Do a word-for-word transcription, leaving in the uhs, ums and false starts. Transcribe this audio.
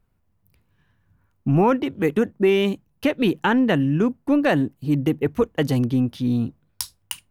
Moodiɓɓe ɗuuɗɓe keɓii anndal luggungal hidde ɓe puɗɗa jannginki.